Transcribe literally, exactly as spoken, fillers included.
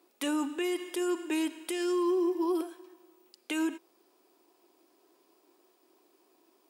Dooby-dooby-doo.